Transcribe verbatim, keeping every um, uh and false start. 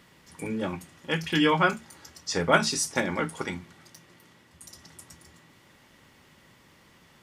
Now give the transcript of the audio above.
운영에 필요한 제반 시스템을 코딩.